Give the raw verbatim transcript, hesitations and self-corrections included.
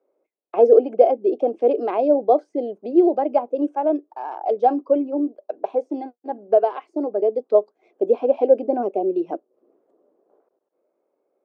عايزة أقول لِك ده قد إيه كان فارق معايا وبافصل بيه وبارجع تاني فعلًا آآ الgym كل يوم باحس إن أنا بابقى أحسن وباجدد طاقة، فدي حاجة حلوة جدًا وهتعمليها.